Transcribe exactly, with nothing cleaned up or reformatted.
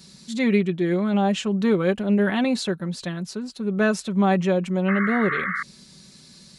duty to do, and I shall do it under any circumstances to the best of my judgment and ability.